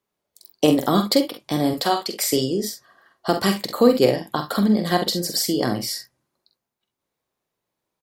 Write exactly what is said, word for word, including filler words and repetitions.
In Arctic and Antarctic seas, Herpacticoidea are common inhabitants of sea ice.